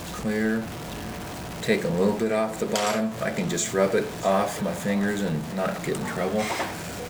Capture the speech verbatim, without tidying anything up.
clear. Take a little bit off the bottom. I can just rub it off my fingers and not get in trouble.